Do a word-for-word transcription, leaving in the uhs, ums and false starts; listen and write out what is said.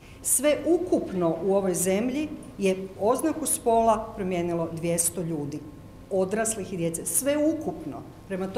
Sve ukupno u ovoj zemlji je oznaku spola promijenilo dvjesto ljudi, odraslih i djece, sve ukupno. Prema